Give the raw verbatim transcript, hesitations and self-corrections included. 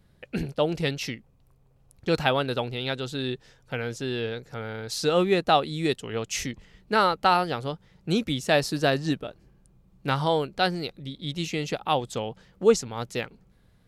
冬天去，就台湾的冬天应该就是可能是可能十二月到一月左右去。那大家讲说，你比赛是在日本，然后但是你你异地训练去澳洲，为什么要这样？